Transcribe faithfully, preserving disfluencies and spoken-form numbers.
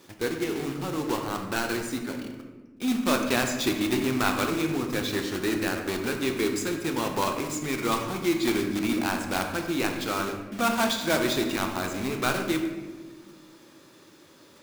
برای اونها رو با هم بررسی کنیم. این پادکست چگیده مقاله منتشر شده در وبلاگ وبسایت ما با اسم راه‌های جلوگیری از برفک یخچال و هشت روش کم هزینه برای